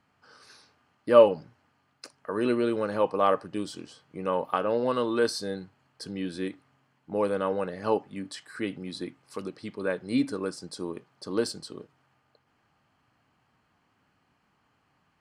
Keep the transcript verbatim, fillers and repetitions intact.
yo, I really, really want to help a lot of producers. You know, I don't want to listen to music more than I want to help you to create music for the people that need to listen to it, to listen to it.